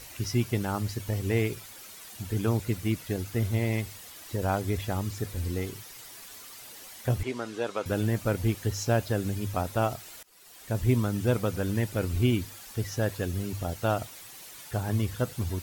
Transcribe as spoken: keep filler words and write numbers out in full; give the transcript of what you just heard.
किसी के नाम से पहले दिलों के दीप जलते हैं, चिरागे शाम से पहले। कभी मंज़र बदलने पर भी किस्सा चल नहीं पाता, कभी मंज़र बदलने पर भी किस्सा चल नहीं पाता। कहानी ख़त्म हो